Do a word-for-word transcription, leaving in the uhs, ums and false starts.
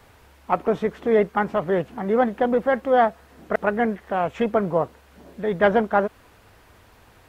up to six to eight months of age, and even it can be fed to a pregnant uh, sheep and goat. It doesn't cause